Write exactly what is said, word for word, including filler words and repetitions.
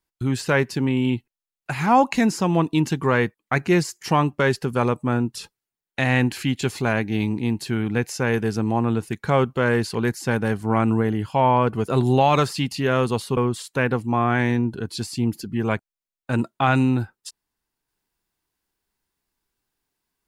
who say to me, how can someone integrate, I guess, trunk-based development and feature flagging into, let's say there's a monolithic code base, or let's say they've run really hard with a lot of C T Os or sort of state of mind. It just seems to be like an un